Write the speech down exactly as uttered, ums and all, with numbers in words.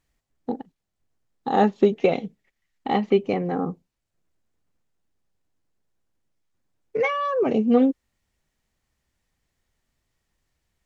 Así que, así que no. Hombre, nunca.